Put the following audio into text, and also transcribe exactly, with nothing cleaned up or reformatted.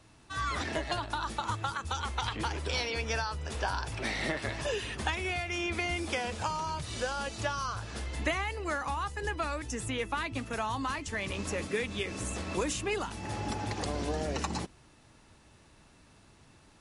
I can't even get off the dock. I can't even get off the dock. Then we're off in the boat to see if I can put all my training to good use. Wish me luck. All right.